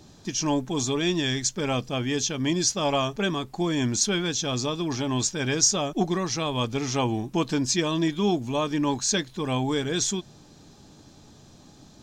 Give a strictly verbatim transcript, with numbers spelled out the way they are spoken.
Tično upozorenje eksperata Vijeća ministara prema kojem sve veća zaduženost er esa ugrožava državu. Potencijalni dug vladinog sektora u er esu